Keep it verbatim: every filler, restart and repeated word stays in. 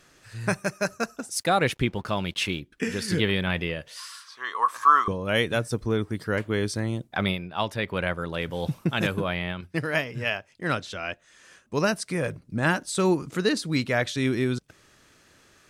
Scottish people call me cheap, just to give you an idea. Or frugal, right? That's the politically correct way of saying it. I mean, I'll take whatever label. I know who I am. Right, yeah. You're not shy. Well, that's good, Matt. So for this week, actually, it was